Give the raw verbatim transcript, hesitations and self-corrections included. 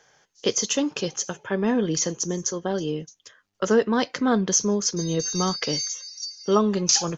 It's a trinket of primarily sentimental value, although it might command a small sum in the open market, belonging to one of